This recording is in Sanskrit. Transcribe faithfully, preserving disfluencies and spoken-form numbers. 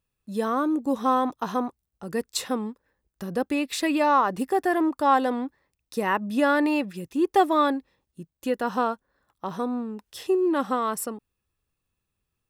यां गुहाम् अहम् अगच्छं तदपेक्षया अधिकतरं कालं क्याब्याने व्यतीतवान् इत्यतः अहं खिन्नः आसम्।